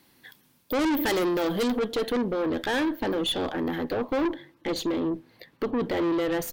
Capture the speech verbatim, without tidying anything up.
قل فلله الحجة البالغة فلو شاء لهداهم أجمعين. بگو دلیل رسم